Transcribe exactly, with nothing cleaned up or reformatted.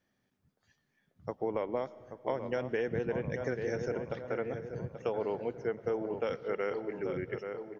Акулалаах оонньоон бэйэ-бэйэлэрин эккирэтиһэн сырыттахтарына соҕурууҥҥу Чүөмпэ уута өрө күллүгүрүү түстэ